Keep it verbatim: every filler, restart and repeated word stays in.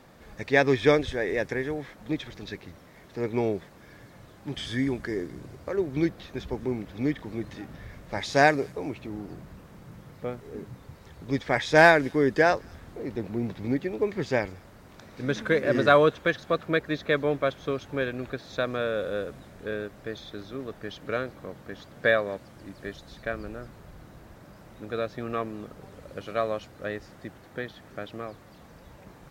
Aqui há dois anos, há três, houve bonitos bastantes aqui. Portanto, não houve. Muitos diziam que, olha o bonito, não se pode comer muito bonito, que o bonito faz sardo, mas o, o bonito faz sardo e coisa e tal. Eu tenho que comer muito bonito e não como faz sardo. Mas, mas há outros peixes que se pode comer que diz que é bom para as pessoas comerem. Nunca se chama uh, uh, peixe azul, ou peixe branco, ou peixe de pele, ou, e peixe de escama, não? Nunca dá assim um nome a geral aos, a esse tipo de peixe que faz mal.